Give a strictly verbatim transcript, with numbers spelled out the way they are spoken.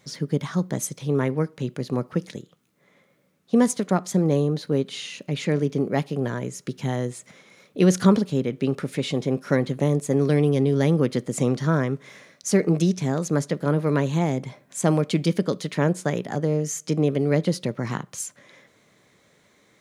who could help us attain my work papers more quickly. He must have dropped some names which I surely didn't recognize because it was complicated being proficient in current events and learning a new language at the same time. Certain details must have gone over my head. Some were too difficult to translate. Others didn't even register, perhaps.